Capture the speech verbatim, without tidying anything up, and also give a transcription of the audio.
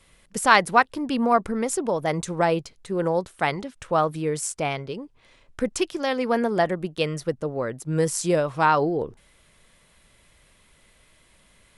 Besides, what can be more permissible than to write to an old friend of twelve years' standing, particularly when the letter begins with the words Monsieur Raoul?